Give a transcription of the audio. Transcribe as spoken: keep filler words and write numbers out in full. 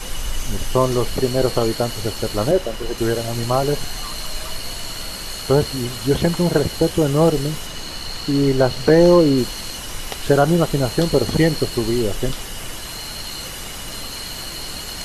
son los primeros habitantes de este planeta, antes de que hubieran animales. Entonces yo siento un respeto enorme y las veo y será mi imaginación, pero siento su vida, siento